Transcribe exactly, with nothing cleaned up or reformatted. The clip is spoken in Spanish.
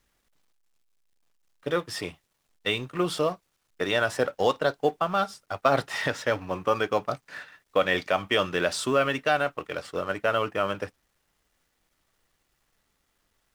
Creo que sí. E incluso querían hacer otra copa más, aparte, o sea, un montón de copas, con el campeón de la Sudamericana, porque la Sudamericana últimamente...